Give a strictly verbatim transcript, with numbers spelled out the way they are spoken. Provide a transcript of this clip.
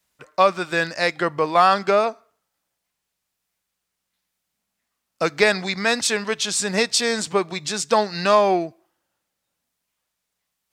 other than Edgar Berlanga. Again, we mentioned Richardson Hitchens, but we just don't know